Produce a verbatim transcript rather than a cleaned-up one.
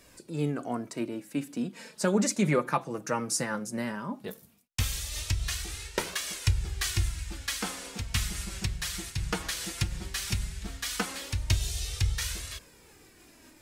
in on T D fifty. So we'll just give you a couple of drum sounds now. Yep.